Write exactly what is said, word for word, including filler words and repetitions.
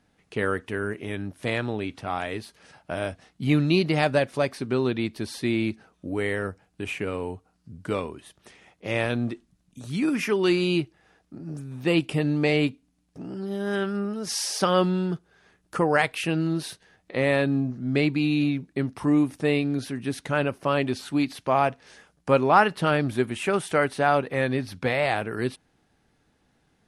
character in Family Ties. Uh, you need to have that flexibility to see where the show goes. And usually they can make um, some corrections and maybe improve things or just kind of find a sweet spot. But a lot of times if a show starts out and it's bad or it's